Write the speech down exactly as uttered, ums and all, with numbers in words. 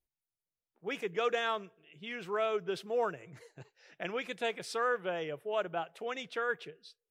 We could go down Hughes Road this morning and we could take a survey of what, about twenty churches.